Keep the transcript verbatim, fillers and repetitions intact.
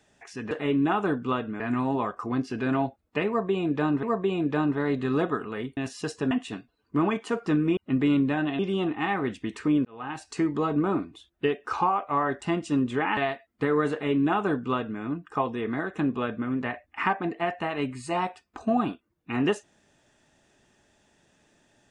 another blood mineral or coincidental. They were being done. They were being done very deliberately in a system mentioned. When we took the median and being done a median average between the last two blood moons, it caught our attention that there was another blood moon called the American blood moon that happened at that exact point. And this